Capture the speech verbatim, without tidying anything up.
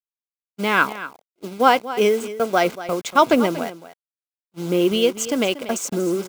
Now, what is the life coach helping them with? Maybe it's to make a smooth